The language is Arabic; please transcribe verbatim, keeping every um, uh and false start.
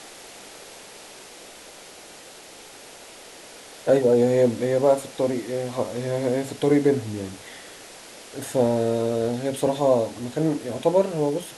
ايوه ايوه، هي هي بقى في الطريق، هي هي هي في الطريق بينهم يعني. فهي بصراحة مكان يعتبر، هو بص